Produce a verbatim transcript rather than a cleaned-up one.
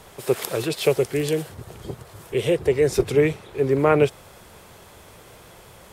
I just shot a pigeon. It hit against a tree and it managed